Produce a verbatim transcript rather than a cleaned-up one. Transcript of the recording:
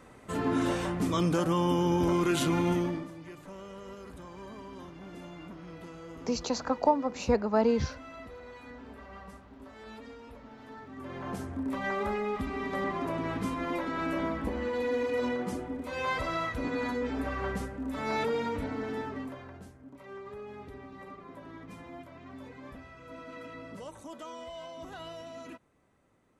من در آرزو. Ты сейчас о ком вообще говоришь?